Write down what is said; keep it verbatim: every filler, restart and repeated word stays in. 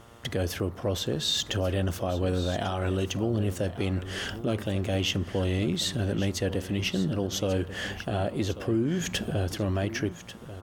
to go through a process to identify whether they are eligible, and if they've been locally engaged employees uh, that meets our definition, that also uh, is approved uh, through a matrix